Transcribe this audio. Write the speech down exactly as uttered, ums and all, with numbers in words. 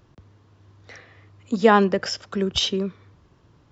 яндекс включи